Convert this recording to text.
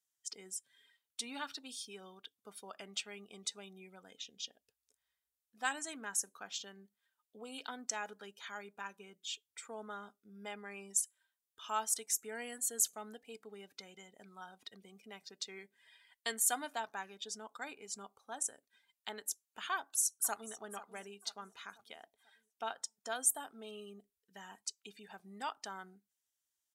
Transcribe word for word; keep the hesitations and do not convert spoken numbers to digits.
is, do you have to be healed before entering into a new relationship? That is a massive question. We undoubtedly carry baggage, trauma, memories, past experiences from the people we have dated and loved and been connected to. And some of that baggage is not great, is not pleasant. And it's perhaps something that we're not ready to unpack yet. But does that mean that if you have not done